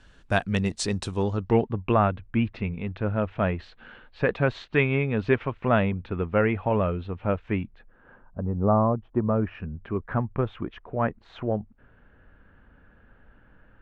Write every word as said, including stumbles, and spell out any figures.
That minute's interval had brought the blood beating into her face, set her stinging as if aflame to the very hollows of her feet, and enlarged emotion to a compass which quite swamped